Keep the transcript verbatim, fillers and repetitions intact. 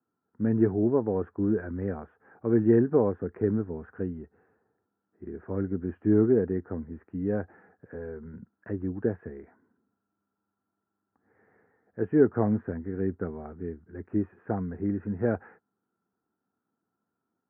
Men Jehova, vores Gud, er med os og vil hjælpe os og kæmpe vores krige. Folket blev styrket af det, kong Hiskia øh, af Juda sagde. Assyrkongen Sankerib, der var ved Lakis sammen med hele sin hær,